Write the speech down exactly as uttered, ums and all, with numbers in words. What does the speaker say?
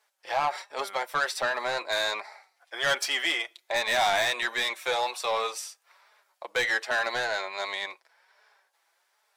Yeah, it was my first tournament, and and you're on T V. And yeah, and you're being filmed, so it was a bigger tournament, and I mean,